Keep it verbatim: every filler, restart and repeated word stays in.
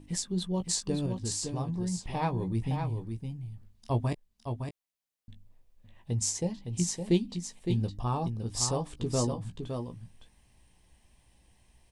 This was what this stirred was what the slumbering, slumbering power within power him. Within him. Awake, awake, and set and his, set feet his feet in the path in the of self-development. Self